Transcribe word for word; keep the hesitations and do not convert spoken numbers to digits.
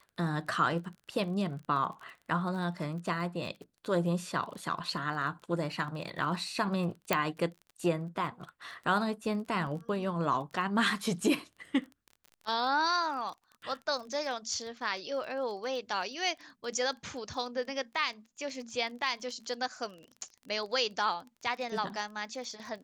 呃，烤一片面包，然后呢，可能加一点，做一点小小沙拉铺在上面，然后上面加一个煎蛋嘛，然后那个煎蛋我会用老干妈去煎。哦，我懂这种吃法，又又有味道，因为我觉得普通的那个蛋就是煎蛋，就是真的很没有味道，加点是的，老干妈确实很